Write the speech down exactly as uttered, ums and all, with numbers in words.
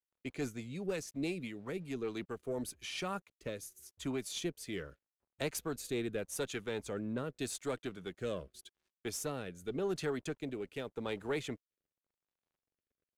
because the U S Navy regularly performs shock tests to its ships here. Experts stated that such events are not destructive to the coast. Besides, the military took into account the migration